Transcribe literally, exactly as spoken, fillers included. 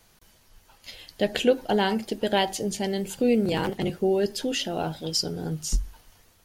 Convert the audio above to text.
Der Klub erlangte bereits in seinen frühen Jahren eine hohe Zuschauerresonanz.